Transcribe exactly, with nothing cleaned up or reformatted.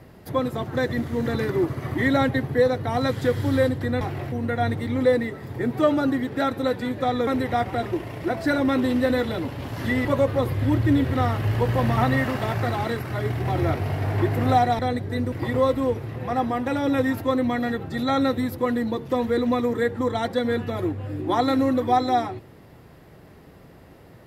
Separate ఇంట్లో ఉండలేదు. ఇలాంటి పేద కాళ్ళకు చెప్పులు లేని తిన ఉండడానికి ఇల్లు లేని ఎంతో మంది విద్యార్థుల జీవితాల్లో మంది డాక్టర్లు, లక్షల మంది ఇంజనీర్లను ఈ గొప్ప స్ఫూర్తి నింపిన గొప్ప మహనీయుడు డాక్టర్ ఆర్ఎస్ ప్రవీణ్ కుమార్ గారు. మిత్రులారా, తిండు ఈరోజు మన మండలంలో తీసుకొని మన జిల్లాల్లో తీసుకోండి, మొత్తం వెలుమలు రెడ్లు రాజ్యం వెళ్తారు. వాళ్ళ నుండి వాళ్ళ